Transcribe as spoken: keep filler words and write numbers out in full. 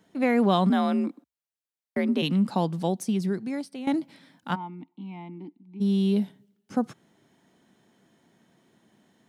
very well known here in Dayton called Voltzi's Root Beer Stand. Um, and the proprietor